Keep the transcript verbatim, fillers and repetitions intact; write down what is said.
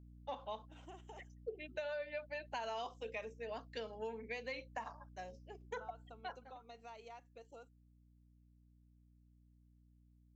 Então eu ia pensar, nossa, eu quero ser uma cama, vou viver deitada. Nossa, muito bom. Mas aí as pessoas